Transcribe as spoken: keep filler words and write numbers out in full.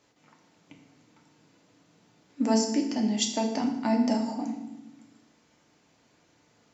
воспитанный штатом айдахо